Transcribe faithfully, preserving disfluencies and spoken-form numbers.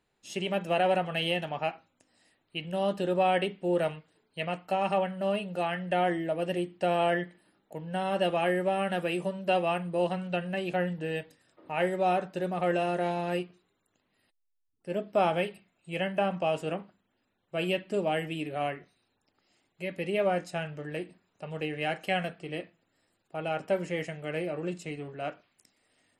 ஸ்ரீமத் வரவரமுனையே நமக. இன்னோ திருவாடிப்பூரம் எமக்காக வண்ணோ இங்காண்டாள் அவதரித்தாள். குண்ணாத வாழ்வான வைகுந்தவான் போகந்தன்னை இகழ்ந்து ஆழ்வார் திருமகளாராய். திருப்பாவை இரண்டாம் பாசுரம். வையத்து வாழ்வீர்கள். இங்கே பெரியவாச்சான் பிள்ளை தம்முடைய வியாக்கியானத்திலே பல அர்த்த விசேஷங்களை அருளி செய்துள்ளார்.